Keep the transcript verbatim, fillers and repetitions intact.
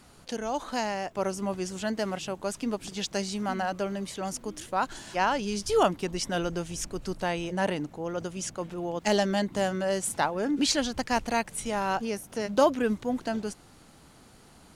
Trochę po rozmowie z Urzędem Marszałkowskim, bo przecież ta zima na Dolnym Śląsku trwa. Ja jeździłam kiedyś na lodowisku tutaj na rynku. Lodowisko było elementem stałym. Myślę, że taka atrakcja jest dobrym punktem do